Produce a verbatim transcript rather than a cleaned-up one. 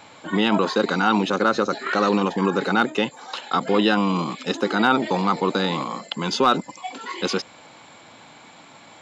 miembros del canal. Muchas gracias a cada uno de los miembros del canal que apoyan este canal con un aporte mensual. Eso es.